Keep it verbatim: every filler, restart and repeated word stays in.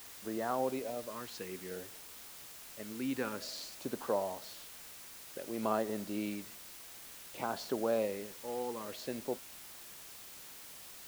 reality of our Savior and lead us to the cross, that we might indeed cast away all our sinful